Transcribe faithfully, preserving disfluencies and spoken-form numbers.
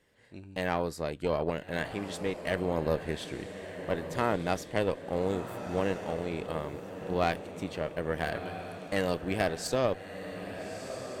Mm-hmm. And I was like, yo, I want, and I, he just made everyone love history. By the time, that's probably the only one and only um, black teacher I've ever had. And like we had a sub.